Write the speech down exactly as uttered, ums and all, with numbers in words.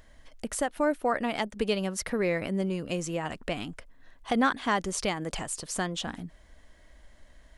except for a fortnight at the beginning of his career in the New Asiatic Bank, had not had to stand the test of sunshine.